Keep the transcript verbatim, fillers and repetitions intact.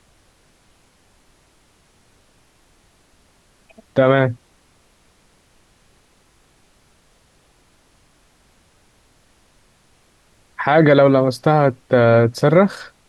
تمام. حاجة لو لمستها ت- تصرخ.